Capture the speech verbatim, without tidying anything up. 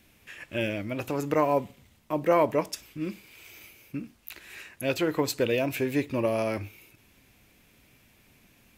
Eh, men detta var ett bra, ja, bra avbrott. Mm. Mm. Jag tror vi kommer spela igen, för vi fick några